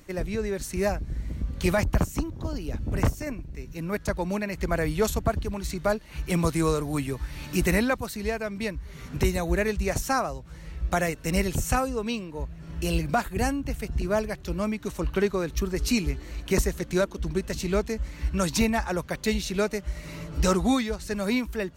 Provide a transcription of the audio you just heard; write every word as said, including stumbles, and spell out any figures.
de la biodiversidad, que va a estar cinco días presente en nuestra comuna, en este maravilloso parque municipal, es motivo de orgullo. Y tener la posibilidad también de inaugurar el día sábado, para tener el sábado y domingo el más grande festival gastronómico y folclórico del sur de Chile, que es el Festival Costumbrista Chilote, nos llena a los castreños y chilotes de orgullo, se nos infla el